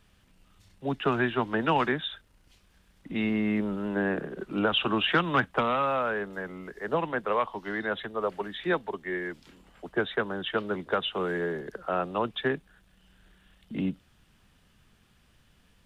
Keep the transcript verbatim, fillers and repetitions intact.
muchos de ellos menores, y eh, la solución no está dada en el enorme trabajo que viene haciendo la policía, porque usted hacía mención del caso de anoche, y